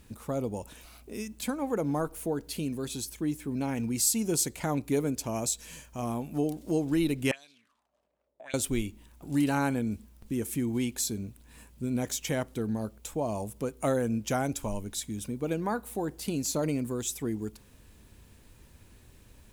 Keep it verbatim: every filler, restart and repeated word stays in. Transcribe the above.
Incredible. Turn over to Mark fourteen, verses three through nine. We see this account given to us. Uh, we'll, we'll read again as we read on and be a few weeks in the next chapter, Mark twelve, but or in John twelve, excuse me. But in Mark fourteen, starting in verse three, we're